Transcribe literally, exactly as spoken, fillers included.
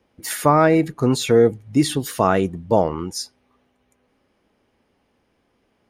with five conserved disulfide bonds.